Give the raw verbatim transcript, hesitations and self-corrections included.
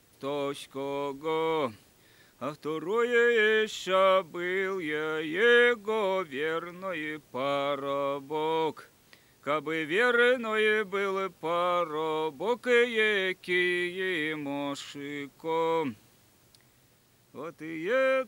Тоського. А второе еще был я его верный парабок. Кабы верный был парабок, який мошико. Вот и